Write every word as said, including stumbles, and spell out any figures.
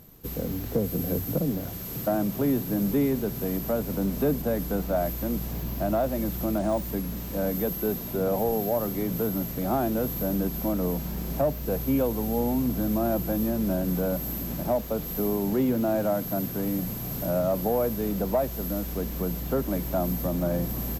And the President hasn't done that. I'm pleased indeed that the President did take this action, and I think it's going to help to uh, get this uh, whole Watergate business behind us, and it's going to help to heal the wounds, in my opinion, and uh, help us to reunite our country, uh, avoid the divisiveness which would certainly come from a